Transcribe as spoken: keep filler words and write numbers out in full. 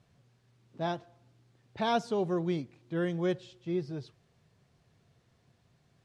That Passover week during which Jesus